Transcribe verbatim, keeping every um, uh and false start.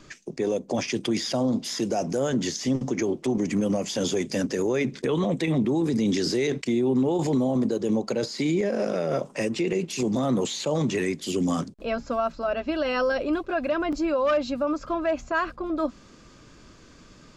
pela Constituição Cidadã de cinco de outubro de mil novecentos e oitenta e oito, eu não tenho dúvida em dizer que o novo nome da democracia é direitos humanos, são direitos humanos. Eu sou a Flora Vilela e no programa de hoje vamos conversar com o